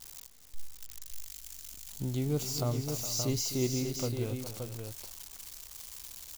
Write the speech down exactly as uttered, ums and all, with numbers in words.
диверсант все серии подряд